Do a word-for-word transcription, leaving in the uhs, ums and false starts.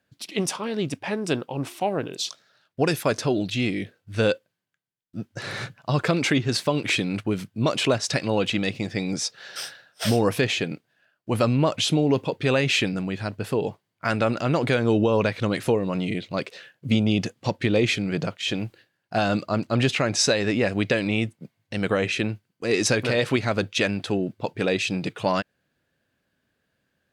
entirely dependent on foreigners. What if I told you that our country has functioned with much less technology making things more efficient, with a much smaller population than we've had before? And I'm, I'm not going all World Economic Forum on you, like we need population reduction. Um, I'm, I'm just trying to say that, yeah, we don't need immigration. It's okay no. if we have a gentle population decline.